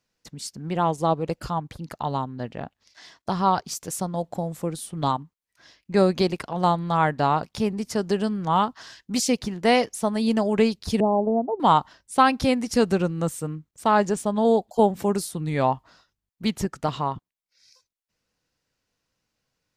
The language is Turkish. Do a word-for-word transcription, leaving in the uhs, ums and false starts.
gitmiştim. Biraz daha böyle kamping alanları, daha işte sana o konforu sunan, gölgelik alanlarda kendi çadırınla bir şekilde sana yine orayı kiralayan ama sen kendi çadırınlasın. Sadece sana o konforu sunuyor. Bir tık daha.